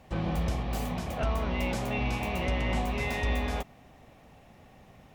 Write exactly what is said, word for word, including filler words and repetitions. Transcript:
Only me and you.